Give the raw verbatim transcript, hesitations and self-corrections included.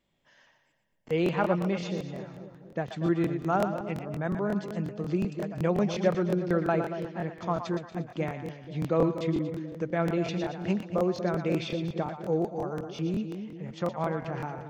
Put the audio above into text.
They have a mission now that's rooted in love and remembrance and the belief that no one should ever lose their life at a concert again. You can go to the foundation at pink rose foundation dot org, and I'm so honored to have